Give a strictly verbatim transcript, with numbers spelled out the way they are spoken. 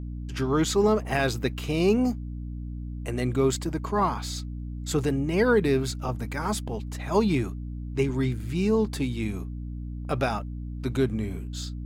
Jerusalem as the king, and then goes to the cross. So the narratives of the gospel tell you, they reveal to you about the good news.